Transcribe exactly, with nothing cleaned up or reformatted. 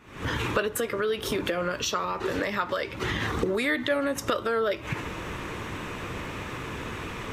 But it's like a really cute donut shop, and they have like weird donuts, but they're like